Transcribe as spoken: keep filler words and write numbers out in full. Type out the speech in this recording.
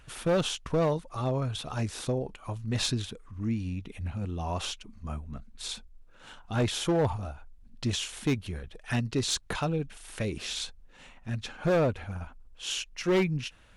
first twelve hours I thought of Missus Reed in her last moments. I saw her disfigured and discoloured face, and heard her strange